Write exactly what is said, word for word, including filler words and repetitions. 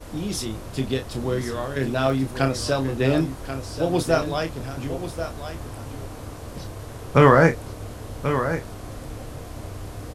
easy to get to where you are, and now you've kind of settled in. What was that like, and how did you? What was that like? All right, all right.